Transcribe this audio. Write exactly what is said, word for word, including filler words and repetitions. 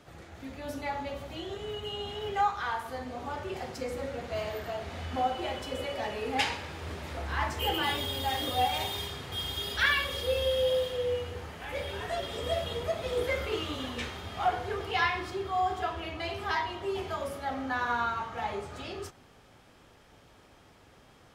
क्योंकि उसने अपने तीनों आसन बहुत ही अच्छे से प्रिपेयर कर बहुत ही अच्छे से करे हैं। तो आज की हमारी विनर हुआ है आंशी। और क्योंकि आंशी को चॉकलेट नहीं खानी थी तो उसने अपना प्राइस चेंज